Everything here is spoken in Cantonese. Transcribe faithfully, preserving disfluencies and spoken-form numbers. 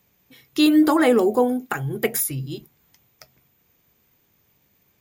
見到你老公等的士